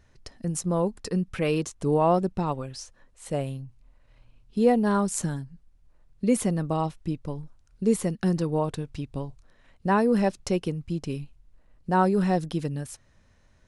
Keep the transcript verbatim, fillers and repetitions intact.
and smoked and prayed to all the powers, saying, "Hear now, sun. Listen above, people. Listen underwater, people. Now you have taken pity. Now you have given us